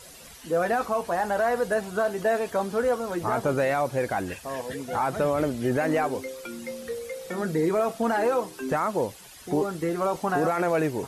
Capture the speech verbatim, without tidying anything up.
देवाड़ा खाओ पया न रहा है दस हजार लीधा के कम थोड़ी अपने वही। हाँ तो दे आओ फिर काल ले। हाँ तो मैंने लीधा ले आओ। तो मैं डेरी वाला फोन आयो। क्या को? डेरी वाला फोन आयो। पुराने वाली को।